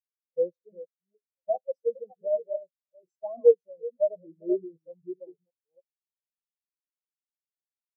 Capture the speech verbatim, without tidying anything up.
That decision progress, those standards are incredibly moving. Some people